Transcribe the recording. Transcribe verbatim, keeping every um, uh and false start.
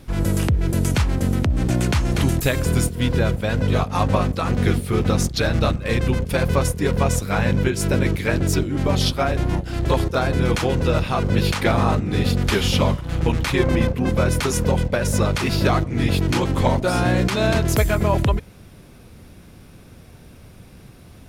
Textest wie der Wendler, aber danke für das Gendern. Ey, du pfefferst dir was rein, willst deine Grenze überschreiten, doch deine Runde hat mich gar nicht geschockt. Und Kimi, du weißt es doch besser, ich jag nicht nur Cox. Deine Zwecke haben wir aufgenommen.